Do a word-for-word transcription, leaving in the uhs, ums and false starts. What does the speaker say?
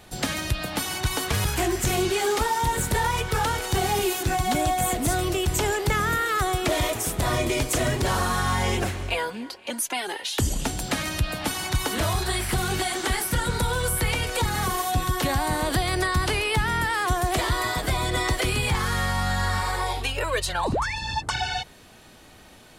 Continuous night rock favorites. Mix ninety-two point nine. Mix ninety-two point nine. And in Spanish. Lo mejor de nuestra música. Cadena Dial. Cadena Dial. The original.